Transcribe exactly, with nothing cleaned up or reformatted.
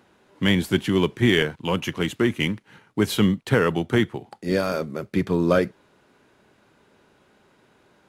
means that you will appear, logically speaking, with some terrible people. Yeah, people like